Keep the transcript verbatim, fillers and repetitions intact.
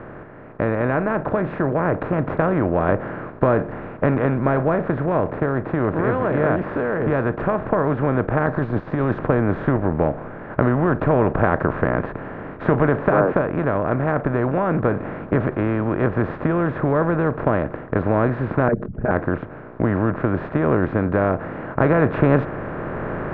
And, and I'm not quite sure why. I can't tell you why. But, and, and my wife as well, Terry too. If, really? If, yeah, Are you serious? Yeah, the tough part was when the Packers and Steelers played in the Super Bowl. I mean, we were total Packer fans. So, but if right. I, you know, I'm happy they won. But if if the Steelers, whoever they're playing, as long as it's not the Packers, we root for the Steelers. And uh, I got a chance